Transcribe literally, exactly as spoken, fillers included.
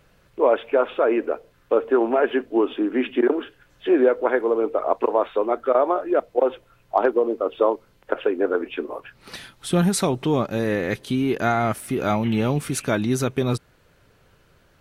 Eu acho que a saída para termos mais recursos e investirmos seria com a regulamentação, aprovação na Câmara e após a regulamentação dessa emenda vinte e nove. O senhor ressaltou é, que a, a União fiscaliza apenas